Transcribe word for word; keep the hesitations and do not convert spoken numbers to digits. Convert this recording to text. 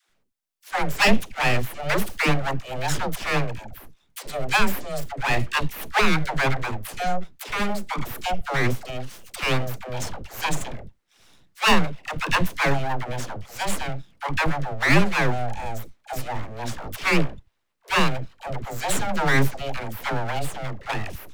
For exempt-wise, you must find what the initial term is. To do this, use the word x squared divided by two times the escape velocity times initial position. Then, if the x value of initial position, whatever the y value is, is your initial time. Then, in the position velocity and acceleration equation.